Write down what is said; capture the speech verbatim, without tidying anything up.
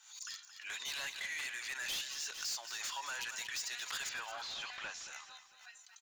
Le Nilincu et le Vénachise sont des fromages à déguster de préférence sur place.